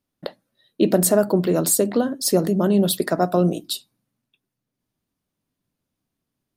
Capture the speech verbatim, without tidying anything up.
i pensava complir el segle si el dimoni no es ficava pel mig.